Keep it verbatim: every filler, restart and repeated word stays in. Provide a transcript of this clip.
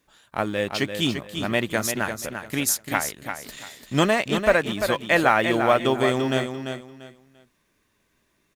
al cecchino, l'American Sniper, Chris Kyle. Non è il paradiso, è l'Iowa dove un